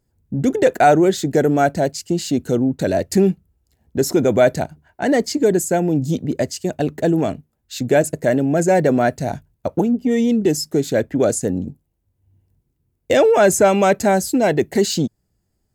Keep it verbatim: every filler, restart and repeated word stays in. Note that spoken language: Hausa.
Duk da ƙaruwar shigar mata cikin shekaru talatin da suka gabata, ana ci gaba da samun gibi a cikin alƙaluman shiga tsakanin maza da mata a ƙungiyoyin da suka shafi wasanni. ‘Yan wasa mata suna da kashi